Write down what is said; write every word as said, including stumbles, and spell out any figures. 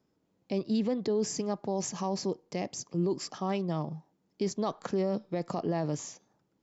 And even though Singapore's household debts looks high now, it's not clear record levels